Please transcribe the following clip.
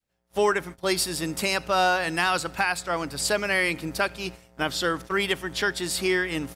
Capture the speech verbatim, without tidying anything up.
four different places in Tampa, and now as a pastor, I went to seminary in Kentucky, and I've served three different churches here in